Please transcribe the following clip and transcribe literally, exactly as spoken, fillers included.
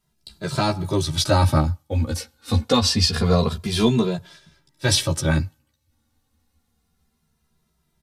Het gaat bij Klooster van Strava om het fantastische, geweldige, bijzondere festivalterrein.